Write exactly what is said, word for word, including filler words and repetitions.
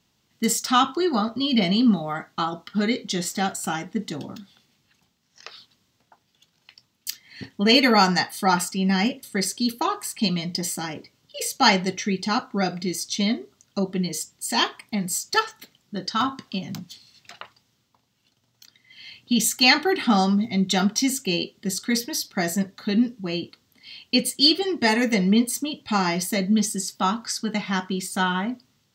This top we won't need anymore. I'll put it just outside the door. Later on that frosty night, Frisky Fox came into sight. He spied the treetop, rubbed his chin, opened his sack, and stuffed the top in. He scampered home and jumped his gate. This Christmas present couldn't wait. "It's even better than mincemeat pie," said Missus Fox with a happy sigh.